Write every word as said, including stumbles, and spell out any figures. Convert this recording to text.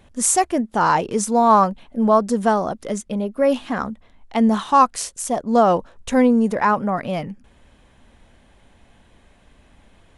The second thigh is long and well developed as in a greyhound, and the hocks set low, turning neither out nor in.